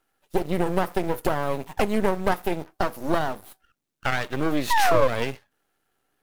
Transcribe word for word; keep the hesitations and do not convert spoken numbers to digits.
Yet you know nothing of dying, and you know nothing of love. Alright, the movie's Troy.